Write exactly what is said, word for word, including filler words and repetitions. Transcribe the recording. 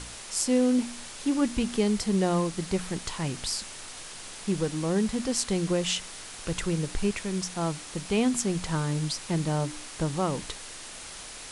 Soon he would begin to know the different types. He would learn to distinguish between the patrons of the dancing times and of the vote.